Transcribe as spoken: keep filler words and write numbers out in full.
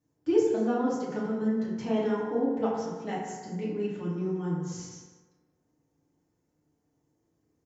This allows the government to tear down old blocks of flats to make way for new ones.